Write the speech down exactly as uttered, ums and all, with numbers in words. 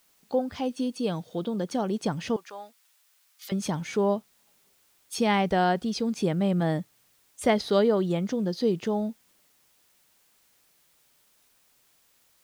公开接见活动的教理讲授中，分享说：亲爱的弟兄姐妹们，在所有严重的罪中，